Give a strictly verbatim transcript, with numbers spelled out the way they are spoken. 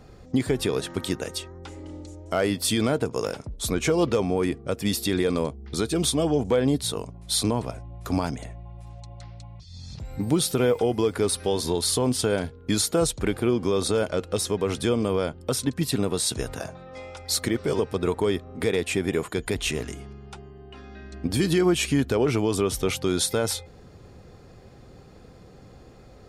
Не хотелось покидать. А идти надо было. Сначала домой, отвезти Лену, затем снова в больницу, снова к маме. Быстрое облако сползло с солнца, и Стас прикрыл глаза от освобожденного, ослепительного света. Скрипела под рукой горячая веревка качелей. Две девочки того же возраста, что и Стас,